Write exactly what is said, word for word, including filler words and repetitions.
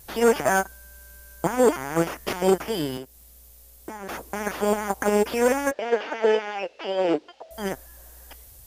Future. Windows N T. Personal computer is related.